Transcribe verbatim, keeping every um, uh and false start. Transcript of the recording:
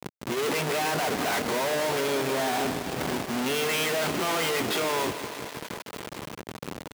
quieren ganar la comida, mi vida estoy hecho.